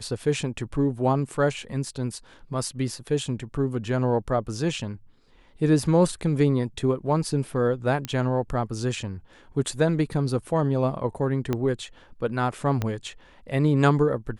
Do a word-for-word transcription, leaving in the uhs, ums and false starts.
sufficient to prove one fresh instance must be sufficient to prove a general proposition, it is most convenient to at once infer that general proposition, which then becomes a formula according to which, but not from which, any number of